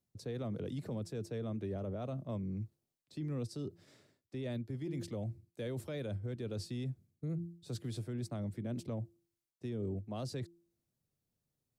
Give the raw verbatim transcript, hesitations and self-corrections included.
tale om, eller I kommer til at tale om, det er jer, der er der, om ti minutters tid. Det er en bevillingslov. Det er jo fredag, hørte jeg dig sige. Mm. Så skal vi selvfølgelig snakke om finanslov. Det er jo meget sexet.